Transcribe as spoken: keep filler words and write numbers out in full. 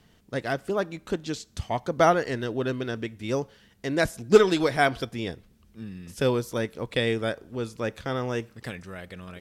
Like, I feel like you could just talk about it and it wouldn't have been a big deal. And that's literally what happens at the end. Mm. So it's like, okay, that was like kind of like... They're kind of dragging on it.